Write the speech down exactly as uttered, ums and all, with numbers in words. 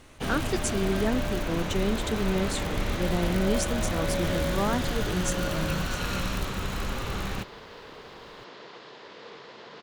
After tea, the young people adjourned to the nursery, where they amused themselves with a variety of innocent games.